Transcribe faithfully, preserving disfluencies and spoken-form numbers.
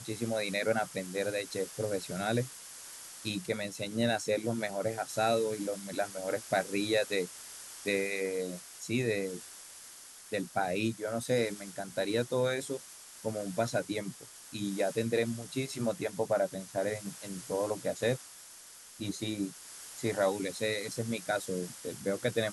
muchísimo dinero en aprender de chefs profesionales y que me enseñen a hacer los mejores asados y los, las mejores parrillas de, de, sí, de, del país. Yo no sé, me encantaría todo eso como un pasatiempo y ya tendré muchísimo tiempo para pensar en, en todo lo que hacer. Y sí, sí, Raúl, ese, ese es mi caso. Veo que tenemos